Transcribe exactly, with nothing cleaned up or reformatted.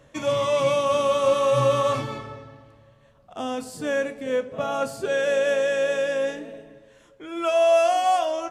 Hacer que pase